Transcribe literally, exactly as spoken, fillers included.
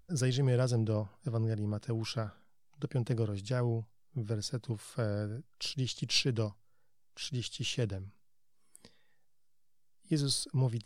Zajrzyjmy razem do Ewangelii Mateusza, do piątego rozdziału, wersetów trzydzieści trzy do trzydziestu siedmiu. Jezus mówi